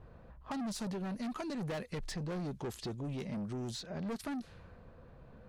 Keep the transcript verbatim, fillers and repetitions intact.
خانم صادقیان، امکان دارید در ابتدای گفتگوی امروز لطفاً